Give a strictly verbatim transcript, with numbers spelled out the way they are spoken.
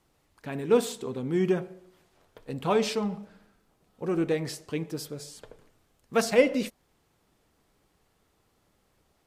Keine Lust oder müde, Enttäuschung oder du denkst, bringt es was? Was hält dich?